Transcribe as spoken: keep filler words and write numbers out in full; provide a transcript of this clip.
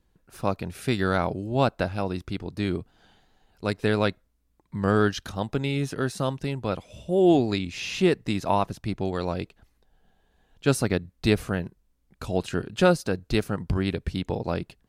fucking figure out what the hell these people do. Like, they're like merged companies or something, but holy shit, these office people were like just like a different culture, just a different breed of people. Like,